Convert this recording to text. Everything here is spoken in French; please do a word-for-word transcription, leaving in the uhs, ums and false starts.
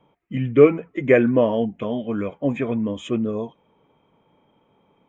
Ils donnent également à entendre leur environnement sonore.